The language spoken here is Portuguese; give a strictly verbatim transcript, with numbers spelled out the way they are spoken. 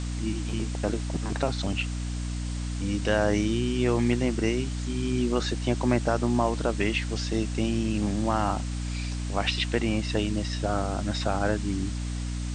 e, e telecomunicações. E daí eu me lembrei que você tinha comentado uma outra vez que você tem uma vasta experiência aí nessa, nessa área de